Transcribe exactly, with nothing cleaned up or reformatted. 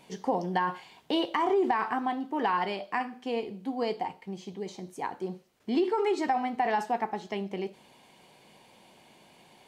circonda e arriva a manipolare anche due tecnici, due scienziati. Li convince ad aumentare la sua capacità intellettuale